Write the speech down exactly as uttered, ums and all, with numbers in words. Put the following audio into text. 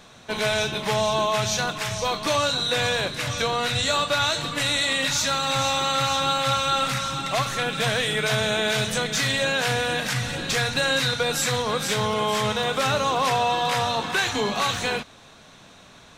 قد باشم با کل دنیا بد میشم. آخه غیر تو کیه که دل بسوزونه برام؟ بگو آخه